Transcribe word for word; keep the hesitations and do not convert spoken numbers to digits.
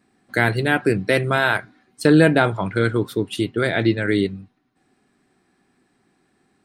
การที่น่าตื่นเต้นมากเส้นเลือดดำของเธอถูกสูบฉีดด้วยอะดรีนาลีน